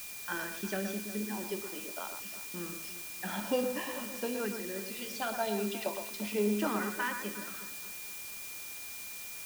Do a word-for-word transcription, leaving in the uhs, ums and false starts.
啊，提交一些资料就可以了。嗯，然后所以我觉得就是相当于这种就是正儿八经的